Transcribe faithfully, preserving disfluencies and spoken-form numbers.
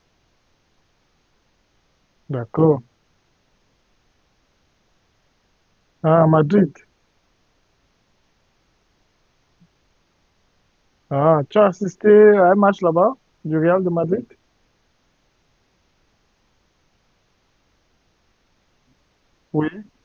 D'accord. Ah, à Madrid. Ah, tu as assisté à un match là-bas du Real de Madrid? Oui.